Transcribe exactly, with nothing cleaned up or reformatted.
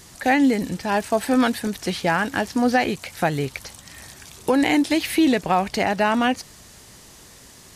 Köln-Lindenthal vor fünfundfünfzig Jahren als Mosaik verlegt. Unendlich viele brauchte er damals,